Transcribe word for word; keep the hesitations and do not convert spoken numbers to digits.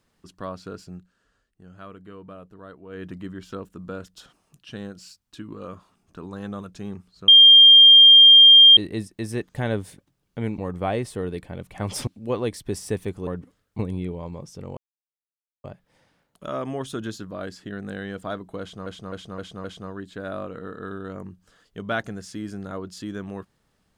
this process and, you know, how to go about it the right way to give yourself the best chance to uh, to land on a team. So, is is it kind of, I mean, more advice, or are they kind of counsel? What, like, specifically are counseling you almost in a way? What? Uh, more so just advice here and there. You know, if I have a question, I'll, I'll, I'll, I'll reach out. Or, or um, you know, back in the season, I would see them more